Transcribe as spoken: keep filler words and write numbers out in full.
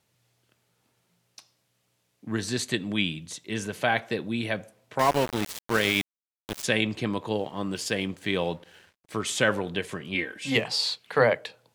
resistant weeds is the fact that we have probably sprayed the same chemical on the same field for several different years. Yes, correct.